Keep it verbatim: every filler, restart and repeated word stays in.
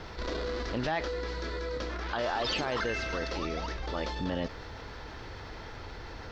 In fact, I, I tried this for a few, like, minutes.